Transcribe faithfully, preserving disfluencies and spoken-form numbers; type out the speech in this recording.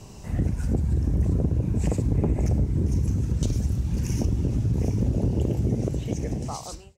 She's gonna follow me.